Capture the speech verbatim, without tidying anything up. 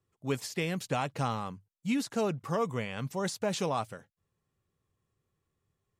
with Stamps dot com. Use code PROGRAM for a special offer.